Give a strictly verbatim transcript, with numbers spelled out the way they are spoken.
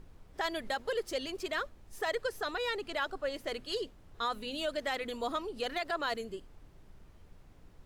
తను డబ్బులు చెల్లించినా సరుకు సమయానికి రాకపోయేసరికి ఆ వినియోగదారుని మొహం ఎర్రగా మారింది.